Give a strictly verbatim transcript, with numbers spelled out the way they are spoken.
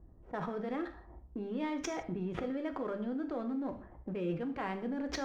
സഹോദര, ഈ ആഴ്ച ഡീസൽ വില കുറഞ്ഞു എന്ന് തോന്നുന്നു. വേഗം ടാങ്ക് നിറച്ചോ.